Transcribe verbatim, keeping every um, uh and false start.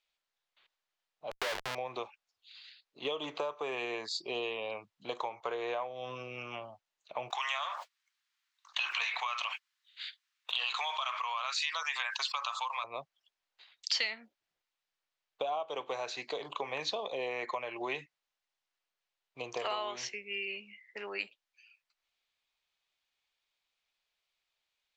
hacia el mundo. Y ahorita pues eh, le compré a un, a un cuñado el Play cuatro. Y ahí como para probar así las diferentes plataformas, ¿no? Sí. Ah, pero pues así que el comienzo eh, con el Wii. Nintendo oh, Wii. Sí, el Wii.